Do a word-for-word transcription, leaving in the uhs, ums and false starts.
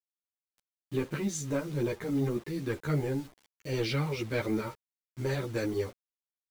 Le président de la communauté de communes est Georges Bernat, maire d'Amions.